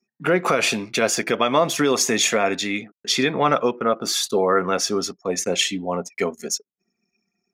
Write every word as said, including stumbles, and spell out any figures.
Great question, Jessica. My mom's real estate strategy, she didn't want to open up a store unless it was a place that she wanted to go visit.